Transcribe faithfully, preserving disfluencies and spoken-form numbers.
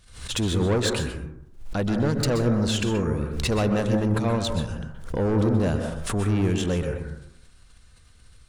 Stuzoyski. I did not tell him the story till I met him in Carlsbad, old and deaf, forty years later.